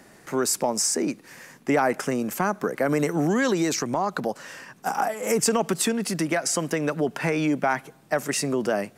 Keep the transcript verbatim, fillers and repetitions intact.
per response seat, the iClean fabric. I mean, it really is remarkable. Uh, it's an opportunity to get something that will pay you back every single day.